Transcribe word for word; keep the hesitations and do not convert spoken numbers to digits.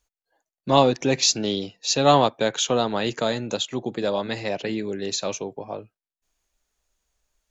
Ma ütleks nii - see raamat peaks olema iga endast lugupidava mehe riiulis asukohal.